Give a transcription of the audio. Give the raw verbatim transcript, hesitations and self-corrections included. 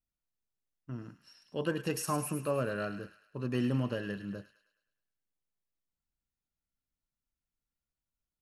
Hmm. O da bir tek Samsung'da var herhalde. O da belli modellerinde.